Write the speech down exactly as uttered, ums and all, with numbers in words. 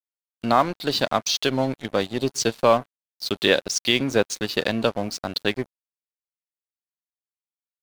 Namentliche Abstimmung über jede Ziffer, zu der es gegensätzliche Änderungsanträge